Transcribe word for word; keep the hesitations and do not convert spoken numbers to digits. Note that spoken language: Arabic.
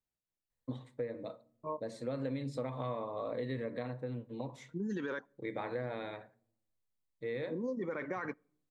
حرفيا بقى. اه. بس الواد لامين صراحة قدر يرجعنا تاني الماتش. مين اللي بيرجع ويبقى عليها إيه؟ مين اللي بيرجعك؟